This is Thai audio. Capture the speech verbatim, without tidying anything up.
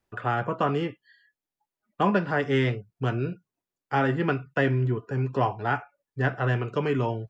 คลายเพราะตอนนี้น้องแตงไทยเองเหมือนอะไรที่มันเต็มอยู่เต็มกล่องละยัดอะไรมันก็ไม่ลง